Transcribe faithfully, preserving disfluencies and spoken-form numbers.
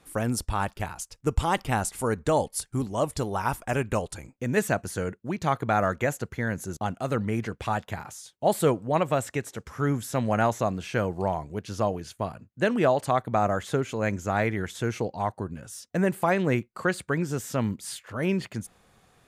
Friends Podcast, the podcast for adults who love to laugh at adulting. In this episode, we talk about our guest appearances on other major podcasts. Also, one of us gets to prove someone else on the show wrong, which is always fun. Then we all talk about our social anxiety or social awkwardness. And then finally, Chris brings us some strange cons-